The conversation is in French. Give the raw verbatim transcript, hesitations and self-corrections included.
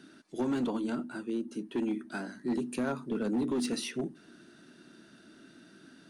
Romain Doria avait été tenu à l'écart de la négociation.